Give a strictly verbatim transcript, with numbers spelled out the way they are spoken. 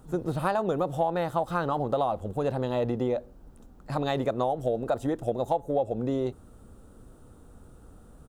สุดท้ายแล้วเหมือนว่าพ่อแม่เข้าข้างน้องผมตลอดผมควรจะทำยังไงดีๆทำไงดีกับน้องผมกับชีวิตผมกับครอบครัวผมดี